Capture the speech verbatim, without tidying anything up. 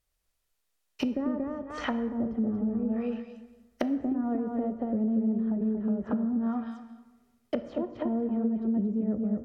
Congrats, I said to Mallory. Thanks, Mallory said, grinning and hugging Cosmo. It's just telling how much easier it was